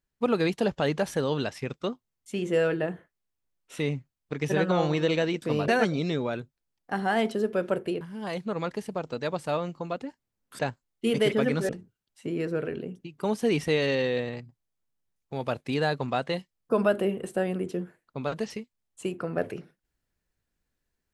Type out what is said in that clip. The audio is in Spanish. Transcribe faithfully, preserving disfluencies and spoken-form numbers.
Por lo que he visto, la espadita se dobla, ¿cierto? Sí, se dobla, Sí, porque se pero ve como muy no, delgadito, más sí. dañino igual. Ajá, de hecho se puede partir. Ah, es normal que se parta. ¿Te ha pasado en combate? O sea, Sí, es de que hecho para se que no sé. puede. Sí, es horrible. ¿Y cómo se dice? ¿Como partida, combate? Combate, está bien dicho. ¿Combate? Sí. Sí, combate.